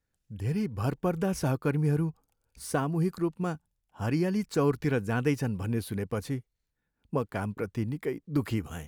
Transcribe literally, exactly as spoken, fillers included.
धेरै भरपर्दा सहकर्मीहरू सामूहिक रूपमा हरियाली चउरतिर जाँदैछन् भन्ने सुनेपछि म कामप्रति निकै दुखी भएँ।